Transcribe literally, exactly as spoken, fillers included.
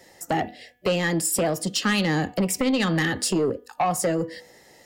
that banned sales to China. And expanding on that too, also